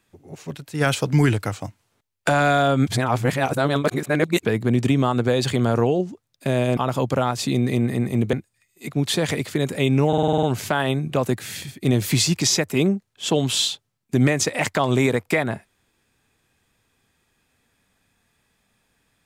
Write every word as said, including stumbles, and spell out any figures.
Of wordt het er juist wat moeilijker van? Um, afweg, ja, ik ben nu drie maanden bezig in mijn rol. En aardige operatie in, in, in, in de ben. Ik moet zeggen, ik vind het enorm fijn dat ik in een fysieke setting soms de mensen echt kan leren kennen.